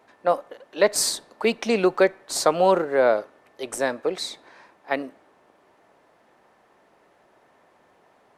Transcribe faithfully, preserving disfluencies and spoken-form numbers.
Now, let us quickly look at some more uh, examples, and